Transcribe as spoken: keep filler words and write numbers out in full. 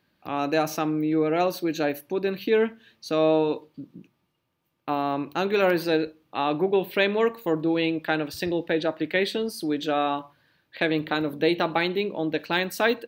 Uh, there are some U R Ls which I've put in here. So um, Angular is a, a Google framework for doing kind of single page applications which are having kind of data binding on the client side,